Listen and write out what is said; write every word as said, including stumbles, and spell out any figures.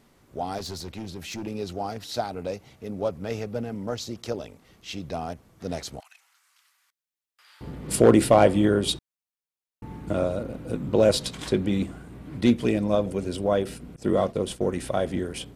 Wise is accused of shooting his wife Saturday in what may have been a mercy killing. She died the next morning. forty-five years, uh, blessed to be deeply in love with his wife throughout those forty-five years.